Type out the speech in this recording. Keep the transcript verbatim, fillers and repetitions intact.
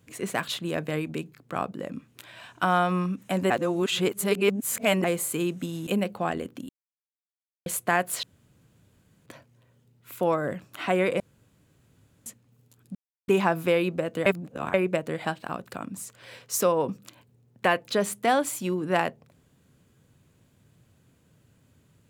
is actually a very big problem. Um, and the other which can I say be inequality. Stats for higher they have very better very better health outcomes. So that just tells you that